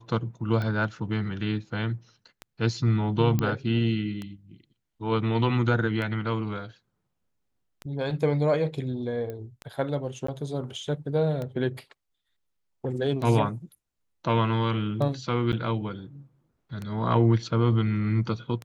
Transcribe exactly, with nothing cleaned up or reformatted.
أكتر، كل واحد عارفه بيعمل إيه، فاهم؟ تحس إن الموضوع بقى انت فيه، هو الموضوع مدرب يعني من الأول والآخر. يعني انت من رأيك اللي خلى برشلونة تظهر بالشكل ده فليك ولا ايه بالظبط؟ طبعا. طبعا هو اه. السبب الأول، يعني هو أول سبب إن أنت تحط